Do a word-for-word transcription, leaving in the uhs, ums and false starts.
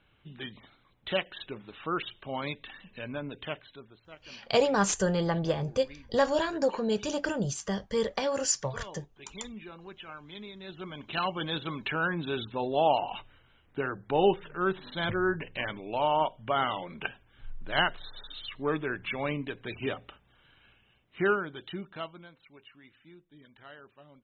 È rimasto nell'ambiente lavorando come telecronista per Eurosport. They're both earth-centered and law-bound. That's where they're joined at the hip. Here are the two covenants which refute the entire foundation.